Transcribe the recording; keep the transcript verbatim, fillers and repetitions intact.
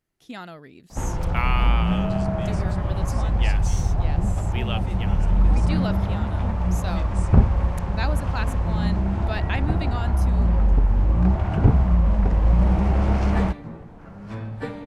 Keanu Reeves. Ah. Uh, do you remember this one? Yes. Yes. We love Keanu. We do love Keanu. So that was a classic one. But I'm moving on to